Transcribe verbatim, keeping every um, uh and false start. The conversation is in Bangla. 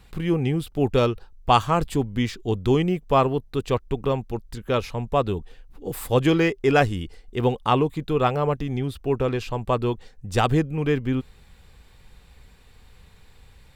জনপ্রিয় নিউজ পোর্টাল পাহাড় চব্বিশ ও দৈনিক পার্বত্য চট্টগ্রাম পত্রিকার সম্পাদক ফজলে এলাহী এবং আলোকিত রাঙামাটি নিউজ পোর্টালের সম্পাদক জাভেদ নূরের বিরুদ্ধে